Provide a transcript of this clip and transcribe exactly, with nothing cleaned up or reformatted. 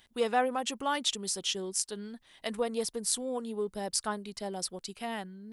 We are very much obliged to Mister Chilston, and when he has been sworn he will perhaps kindly tell us what he can.